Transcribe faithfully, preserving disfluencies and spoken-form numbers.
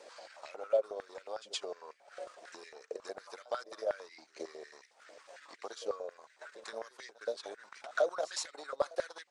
a lo largo y a lo ancho de, de nuestra patria, y que y por eso tengo más fe y esperanza. Algunas mesas abrieron más tarde